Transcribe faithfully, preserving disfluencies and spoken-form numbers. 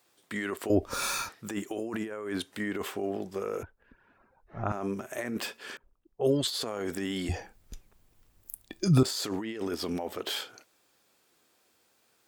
beautiful. The audio is beautiful. The um, and also the the surrealism of it